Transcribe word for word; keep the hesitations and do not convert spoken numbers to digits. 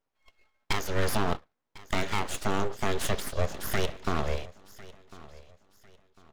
As a result, they have strong friendships with Saint Pauli.